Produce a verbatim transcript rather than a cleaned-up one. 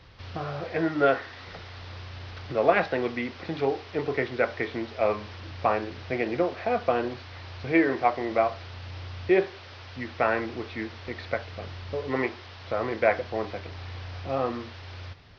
Uh, and then the the last thing would be potential implications, applications of findings. Again, you don't have findings, so here I'm talking about if you find what you expect to find. So let me sorry, let me back up for one second. Um,